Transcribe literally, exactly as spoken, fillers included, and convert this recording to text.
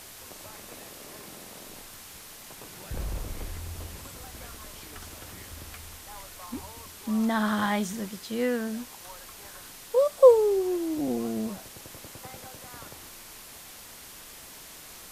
Nice, look at you. Woo!